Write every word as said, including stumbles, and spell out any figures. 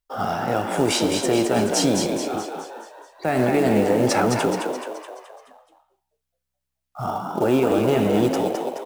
啊，要复习这一段偈语啊，但愿人长久啊，唯有念弥陀